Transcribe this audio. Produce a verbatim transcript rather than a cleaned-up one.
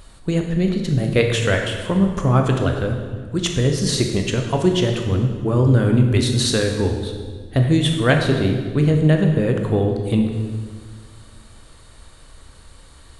We are permitted to make extracts from a private letter which bears the signature of a gentleman well known in business circles, and whose veracity we have never heard called in